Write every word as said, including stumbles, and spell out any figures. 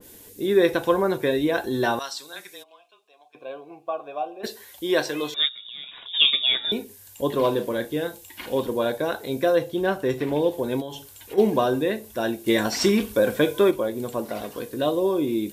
Y de esta forma nos quedaría la base. Una vez que tengamos esto, tenemos que traer un par de baldes y hacerlos. Otro balde por aquí, otro por acá. En cada esquina de este modo ponemos un balde, tal que así, perfecto. Y por aquí nos falta por este lado y